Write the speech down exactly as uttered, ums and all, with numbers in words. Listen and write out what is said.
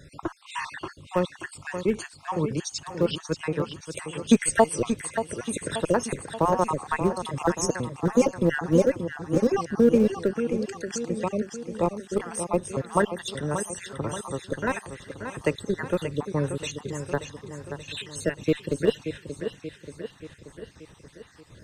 такие тоже